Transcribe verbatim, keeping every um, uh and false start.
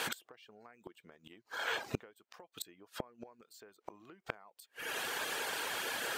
expression language menu and go to property, you'll find one that says loop out